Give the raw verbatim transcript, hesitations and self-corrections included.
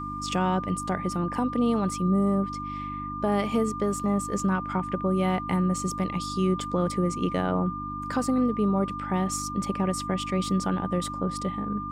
his job and start his own company once he moved, but his business is not profitable yet, and this has been a huge blow to his ego, causing him to be more depressed and take out his frustrations on others close to him.